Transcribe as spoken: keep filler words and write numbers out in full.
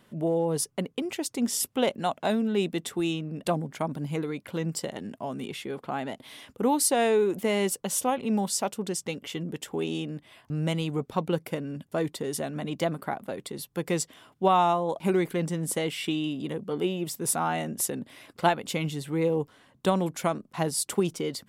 was an interesting split, not only between Donald Trump and Hillary Clinton on the issue of climate, but also there's a slightly more subtle distinction between many Republican voters and many Democrat voters. Because while Hillary Clinton says she, you know, believes the science and climate change is real, Donald Trump has tweeted